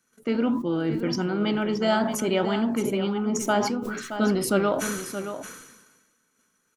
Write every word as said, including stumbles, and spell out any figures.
Este grupo de personas menores de edad sería bueno que estén en un espacio donde solo